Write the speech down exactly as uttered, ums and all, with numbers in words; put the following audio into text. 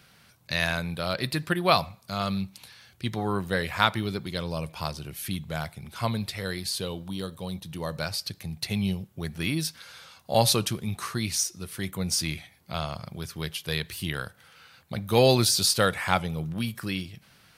And uh, it did pretty well. Um, people were very happy with it. We got a lot of positive feedback and commentary. So we are going to do our best to continue with these. Also to increase the frequency uh, with which they appear. My goal is to start having a weekly